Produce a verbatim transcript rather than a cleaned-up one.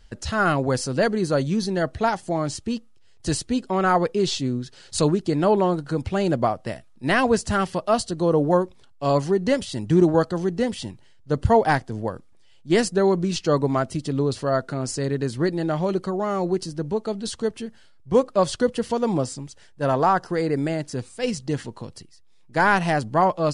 A time where celebrities are using their platform speak to speak on our issues, so we can no longer complain about that. Now it's time for us to go to work of redemption, do the work of redemption, the proactive work. Yes, there will be struggle. My teacher Louis Farrakhan said it is written in the Holy Quran, which is the book of the scripture, book of scripture for the Muslims, that Allah created man to face difficulties. God has brought us